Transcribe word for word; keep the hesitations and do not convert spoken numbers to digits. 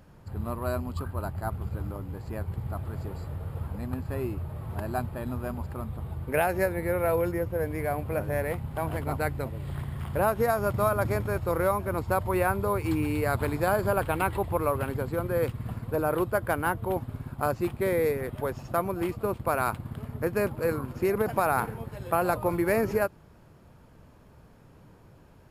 Que no ruedan mucho por acá porque el desierto está precioso. Anímense y adelante, ahí nos vemos pronto. Gracias, mi querido Raúl, Dios te bendiga, un placer, ¿eh? Estamos en contacto. Gracias a toda la gente de Torreón que nos está apoyando y a felicidades a la Canaco por la organización de, de la ruta Canaco. Así que pues estamos listos para, este el, sirve para, para la convivencia.